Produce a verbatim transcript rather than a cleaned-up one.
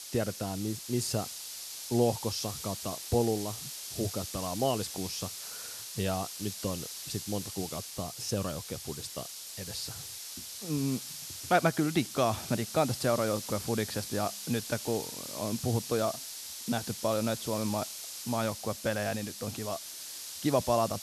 tiedetään missä lohkossa kautta polulla Huuhkajat pelaa maaliskuussa. Ja nyt on sit monta kuukautta seuraajoukkuefudista edessä. Mm, mä, mä kyllä dikkaan. Mä dikkaan tästä seuraajoukkuefudiksesta ja nyt kun on puhuttu ja nähty paljon näitä Suomen ma- maajoukkuepelejä, niin nyt on kiva, kiva palata